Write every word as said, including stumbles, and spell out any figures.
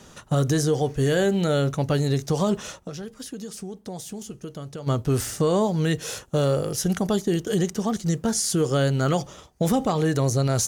euh, des européennes, euh, campagne électorale. Euh, j'allais presque dire sous haute tension, c'est peut-être un terme un peu fort, mais euh, c'est une campagne électorale qui n'est pas sereine. Alors, on va parler dans un instant